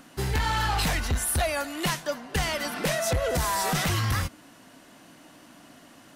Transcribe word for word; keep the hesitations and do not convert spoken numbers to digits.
Heard you say I'm not the baddest bitch alive.